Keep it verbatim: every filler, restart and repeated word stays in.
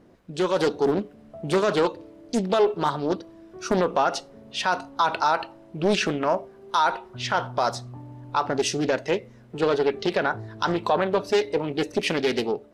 যোগাযোগ করুন। যোগাযোগ ইকবাল মাহমুদ শূন্য পাঁচ সাত আট আট দুই শূন্য আট সাত পাঁচ। আপনাদের সুবিধার্থে যোগাযোগের ঠিকানা আমি কমেন্ট বক্সে এবং ডেসক্রিপশনে দিয়ে দেব।